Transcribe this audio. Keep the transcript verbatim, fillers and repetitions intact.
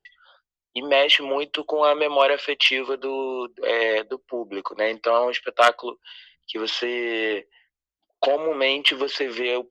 e mexe muito com a memória afetiva do, é, do público, né? Então é um espetáculo que você comumente você vê